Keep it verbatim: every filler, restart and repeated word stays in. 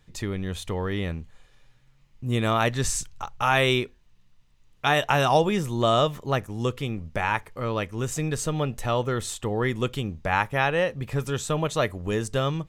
to in your story. And, you know, I just, I, I, I always love like looking back or like listening to someone tell their story, looking back at it, because there's so much like wisdom